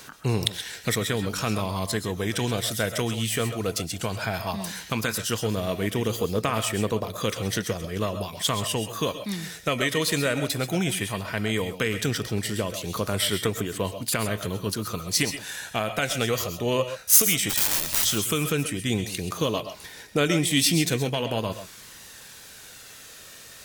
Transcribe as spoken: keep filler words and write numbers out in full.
嗯，那首先我们看到哈，这个维州呢是在周一宣布了紧急状态哈。嗯、那么在此之后呢，维州的很多大学呢都把课程是转为了网上授课。嗯，那维州现在目前的公立学校呢还没有被正式通知要停课，但是政府也说将来可能会有这个可能性啊、呃。但是呢，有很多私立学校是纷纷决定停课了。那另据悉尼晨风报的报道。